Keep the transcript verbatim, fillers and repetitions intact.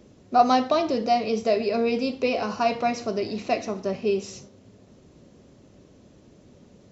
But my point to them is that we already pay a high price for the effects of the haze.